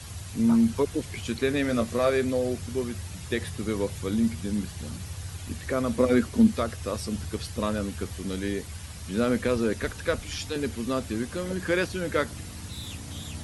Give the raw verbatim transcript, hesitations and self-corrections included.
Първо впечатление ми направи много хубави текстове в LinkedIn, мисля. И така направих контакт, аз съм такъв странен, като, нали, жена ми каза, как така пишеш на непознати? Викам, ми харесва ми как